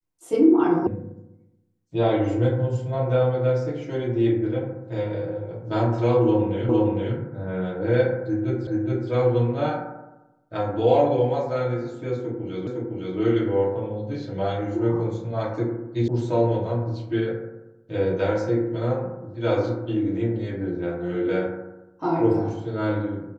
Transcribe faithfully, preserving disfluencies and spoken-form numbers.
Senin var mı? Ya yüzme konusundan devam edersek şöyle diyebilirim. Ee, ben Trabzonluyum. Ee, ve biz de Trabzon'da yani doğar doğmaz neredeyse suya sokulacağız. Sokulacağız. Öyle bir ortam olduğu için ben yüzme konusunda artık hiç kurs almadan, hiçbir e, derse gitmeden birazcık bilgiliyim diyebiliriz. Yani öyle Harika. profesyonel.